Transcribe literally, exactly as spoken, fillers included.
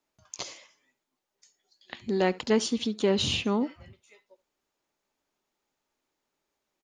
La classification